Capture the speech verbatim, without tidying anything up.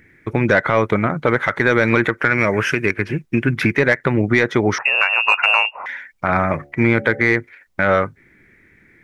এরকম দেখা হতো না, তবে খাকিদা বেঙ্গল চ্যাপ্টার আমি অবশ্যই দেখেছি। কিন্তু জিতের একটা মুভি আছে, আহ তুমি ওটাকে আহ